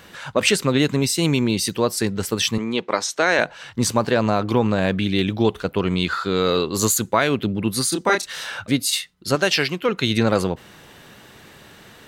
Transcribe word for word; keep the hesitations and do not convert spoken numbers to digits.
Вообще с многодетными семьями ситуация достаточно непростая, несмотря на огромное обилие льгот, которыми их засыпают и будут засыпать. Ведь задача же не только единоразово